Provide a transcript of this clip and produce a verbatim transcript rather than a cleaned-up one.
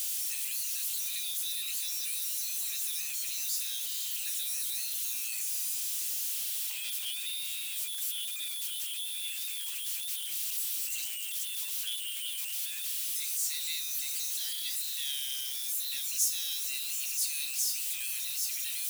Excelente. ¿Qué tal la, la misa del inicio del ciclo en el seminario?